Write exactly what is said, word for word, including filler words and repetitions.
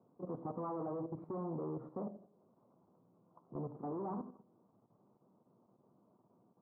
que se ha tomado la decisión de usted, de nuestra vida,